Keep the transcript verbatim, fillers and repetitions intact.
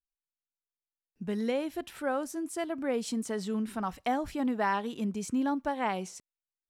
Beleef het Frozen Celebration seizoen vanaf elf januari in Disneyland Parijs.